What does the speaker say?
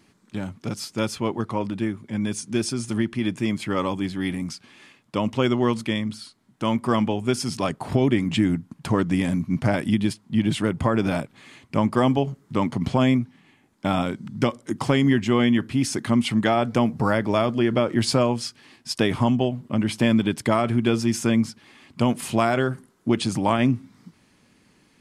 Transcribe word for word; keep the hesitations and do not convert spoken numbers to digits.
Yeah, that's that's what we're called to do. And this this is the repeated theme throughout all these readings. Don't play the world's games. Don't grumble. This is like quoting Jude toward the end. And Pat, you just you just read part of that. Don't grumble. Don't complain. Uh, don't claim your joy and your peace that comes from God. Don't brag loudly about yourselves. Stay humble. Understand that it's God who does these things. Don't flatter, which is lying.